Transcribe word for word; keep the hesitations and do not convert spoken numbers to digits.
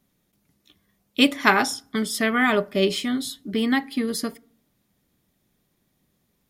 It has, on several occasions, been accused of